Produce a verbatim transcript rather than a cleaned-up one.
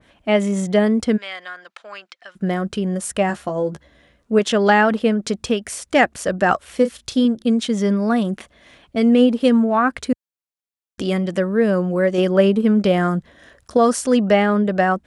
as is done to men on the point of mounting the scaffold, which allowed him to take steps about fifteen inches in length, and made him walk to the end of the room, where they laid him down, closely bound about